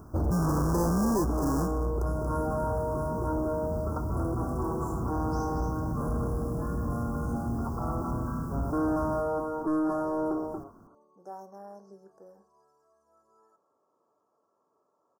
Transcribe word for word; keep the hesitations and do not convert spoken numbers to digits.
Deiner Liebe.